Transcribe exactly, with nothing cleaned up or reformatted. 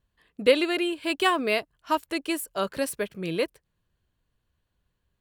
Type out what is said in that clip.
Delivery ہیٚکیٛاہ مےٚ ہفتہٕ کِس أخرس پٮ۪ٹھ مِلِتھ؟